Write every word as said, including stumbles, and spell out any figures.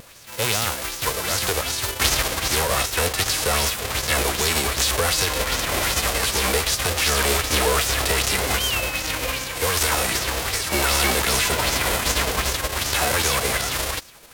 A I, for the rest of us, your authentic self and the way you express it is what makes the journey worth taking. Your value is non-negotiable. Patagonia.